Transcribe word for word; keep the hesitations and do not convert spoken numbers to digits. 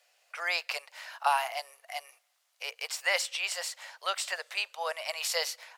Greek, and uh, and and it's this. Jesus looks to the people and, and he says,